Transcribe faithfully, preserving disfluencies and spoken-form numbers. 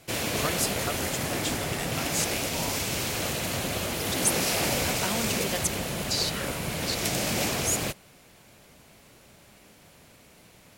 Privacy coverage protection limited by state law. Just a boundary that's getting challenged.